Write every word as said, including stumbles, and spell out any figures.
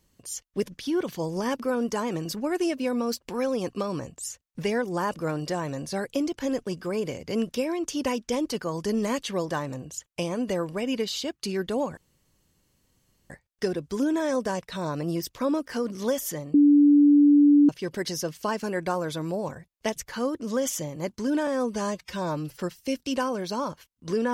with beautiful lab-grown diamonds worthy of your most brilliant moments. Their lab-grown diamonds are independently graded and guaranteed identical to natural diamonds, and they're ready to ship to your door. Go to Blue Nile dot com and use promo code LISTEN off your purchase of five hundred dollars or more. That's code LISTEN at Blue Nile dot com for fifty dollars off. Blue Nile